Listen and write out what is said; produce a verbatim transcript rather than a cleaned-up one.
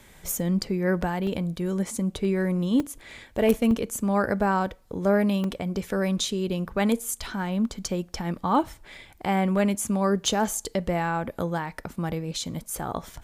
listen to your body and do listen to your needs. But I think it's more about learning and differentiating when it's time to take time off and when it's more just about a lack of motivation itself.